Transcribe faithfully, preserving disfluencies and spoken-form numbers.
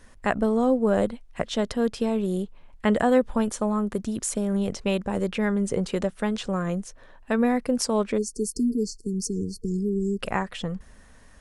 at Belleau Wood, at Château-Thierry, and other points along the deep salient made by the Germans into the French lines, American soldiers distinguished themselves by heroic action.